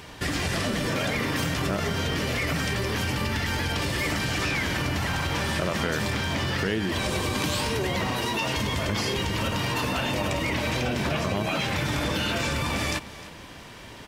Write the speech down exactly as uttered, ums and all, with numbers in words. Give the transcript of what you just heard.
That's not fair. Crazy. Nice. Uh-huh.